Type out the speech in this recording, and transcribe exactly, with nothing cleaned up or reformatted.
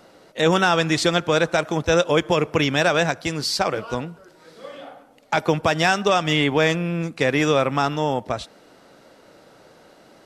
Es una bendición el poder estar con ustedes hoy por primera vez aquí en Southerton, acompañando a mi buen querido hermano pastor